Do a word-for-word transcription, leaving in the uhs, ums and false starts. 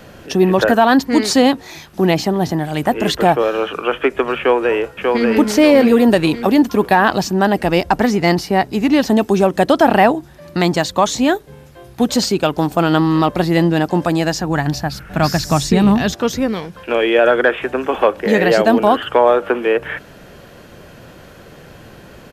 Sovint molts catalans potser coneixen la Generalitat, però és que... Respecte per això ho deia. Potser li hauríem de dir, hauríem de trucar la setmana que ve a Presidència i dir-li al senyor Pujol que tot arreu, menys a Escòcia, potser sí que el confonen amb el president d'una companyia d'assegurances, però que a Escòcia no. Sí, a Escòcia no. No, i ara a Grècia tampoc. I a Grècia tampoc. I a algunes escoles també.